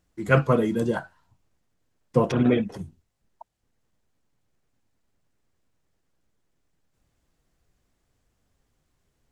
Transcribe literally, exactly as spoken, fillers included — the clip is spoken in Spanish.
para ir allá. Totalmente.